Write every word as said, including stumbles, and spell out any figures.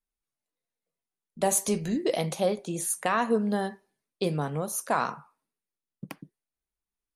Das Debüt enthält die Ska-Hymne "Immer nur Ska".